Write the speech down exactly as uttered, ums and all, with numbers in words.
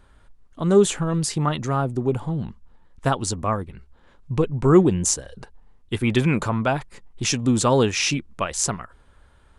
On those terms, he might drive the wood home. That was a bargain. But Bruin said if he didn't come back, he should lose all his sheep by summer.